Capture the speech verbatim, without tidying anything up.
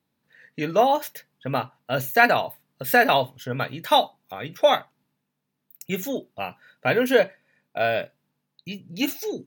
You lost 什么 a set of a set of 是什么一套啊一串一副啊，反正是呃一一副